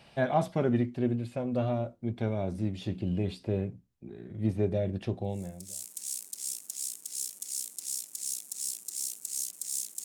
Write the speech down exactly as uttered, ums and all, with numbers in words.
Eğer az para biriktirebilirsem daha mütevazi bir şekilde işte e, vize derdi çok olmayan da